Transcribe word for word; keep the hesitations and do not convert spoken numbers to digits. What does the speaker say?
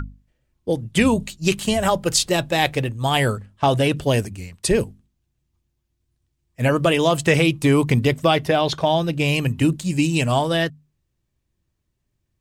Well, Duke, you can't help but step back and admire how they play the game, too. And everybody loves to hate Duke, and Dick Vitale's calling the game, and Dookie V and all that.